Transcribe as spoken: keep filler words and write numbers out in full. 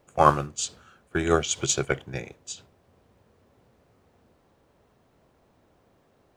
performance for your specific needs.